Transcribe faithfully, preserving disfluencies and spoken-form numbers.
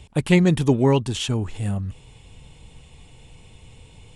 I came into the world to show him.